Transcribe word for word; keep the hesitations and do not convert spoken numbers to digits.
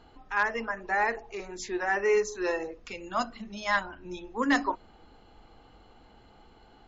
a demandar en ciudades eh, que no tenían ninguna